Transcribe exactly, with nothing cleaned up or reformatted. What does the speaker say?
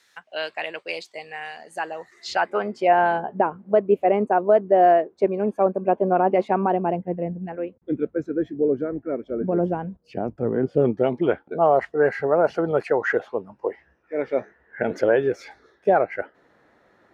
care locuiește în Zalău. Și atunci, da, văd diferența, văd ce minuni s-au întâmplat în Oradea și am mare, mare încredere în dumnealui. Între P S D și Bolojan, clar ce alegeți? Bolojan. Ce ar trebui să întâmple? Nu, aș prefera să vină Ceaușescu înapoi. Chiar așa? Înțelegeți? Chiar așa.